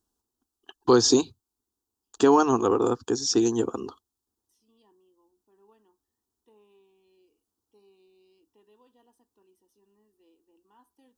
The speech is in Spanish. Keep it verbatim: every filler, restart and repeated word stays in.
Pues sí, qué bueno, la verdad, que se siguen llevando. Sí, amigo, pero bueno, te, te, te debo ya las actualizaciones de, del máster.